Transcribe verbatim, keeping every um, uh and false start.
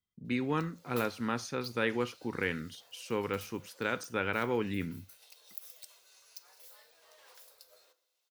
Viuen a les masses d'aigües corrents, sobre substrats de grava o llim.